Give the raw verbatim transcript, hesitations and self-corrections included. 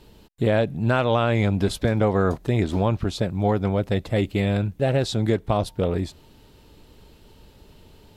Yeah, not allowing them to spend over, I think it's one percent more than what they take in. That has some good possibilities.